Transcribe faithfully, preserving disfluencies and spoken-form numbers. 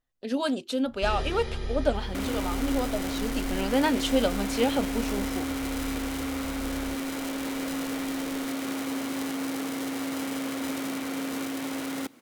如果你真的不要，因为我等了很久嘛，那个我等了十几分钟，在那里吹冷风，其实很不舒服。